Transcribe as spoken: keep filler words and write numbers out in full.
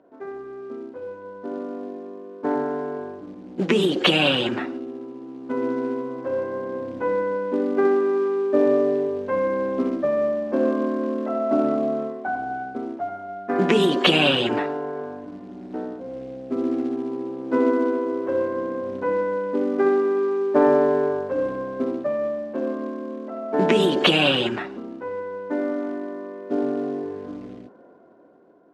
The game. The game. The game.